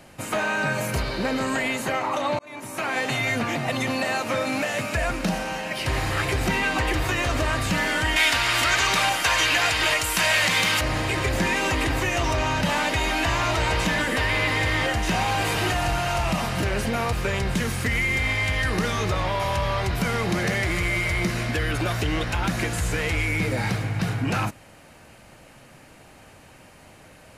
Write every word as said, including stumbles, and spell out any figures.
Fast memories are all inside you, and you never make them back. I can feel, I can feel that you're in through the world that you not make sense. You can feel, you can feel what I mean now that you're here. Just know there's nothing to fear along the way. There's nothing I could say. Nothing.